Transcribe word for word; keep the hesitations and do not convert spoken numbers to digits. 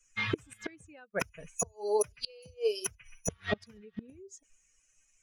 This is three C R Breakfast. Oh, yay! Alternative news.